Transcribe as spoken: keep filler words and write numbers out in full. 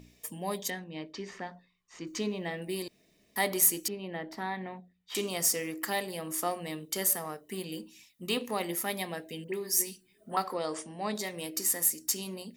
elfu moja mia tisa sitini na mbili hadi sitini na tano chini ya serikali ya Mfalme Mtesa wa Pili, ndipo alifanya mapinduzi mwaka wa elfu moja mia tisa sitini